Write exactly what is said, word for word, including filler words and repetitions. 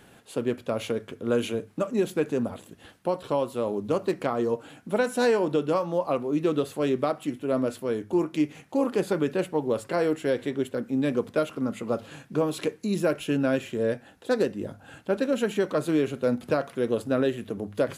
sobie ptaszek leży, no niestety martwy. Podchodzą, dotykają, wracają do domu albo idą do swojej babci, która ma swoje kurki. Kurkę sobie też pogłaskają, czy jakiegoś tam innego ptaszka, na przykład gąskę, i zaczyna się tragedia. Dlatego, że się okazuje, że ten ptak, którego znaleźli, to był ptak